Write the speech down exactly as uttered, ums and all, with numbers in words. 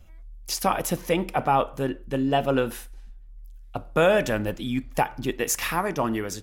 started to think about the the level of a burden that you that that's carried on you as a